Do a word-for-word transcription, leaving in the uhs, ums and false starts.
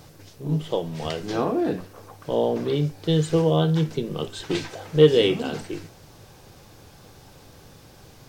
om sommaren. Ja, men. Om vintern så var han i Finnmarksvidda med redan till.